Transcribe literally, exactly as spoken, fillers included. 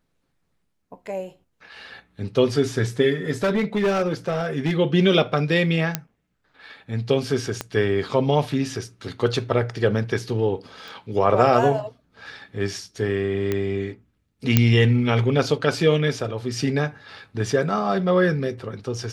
Ok. Entonces, este, está bien cuidado, está, y digo, vino la pandemia, entonces, este, home office, este, el coche prácticamente estuvo guardado, Guardado. este, y en algunas ocasiones a la oficina decía, no, hoy me voy en metro, entonces